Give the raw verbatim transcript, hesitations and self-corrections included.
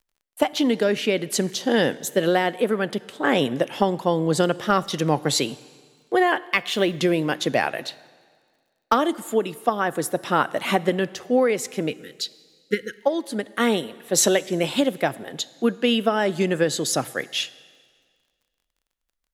Thatcher negotiated some terms that allowed everyone to claim that Hong Kong was on a path to democracy without actually doing much about it. Article forty-five was the part that had the notorious commitment that the ultimate aim for selecting the head of government would be via universal suffrage.